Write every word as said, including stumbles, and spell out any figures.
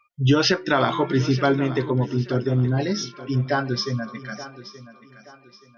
Joseph trabajó principalmente como pintor de animales, pintando escenas de caza.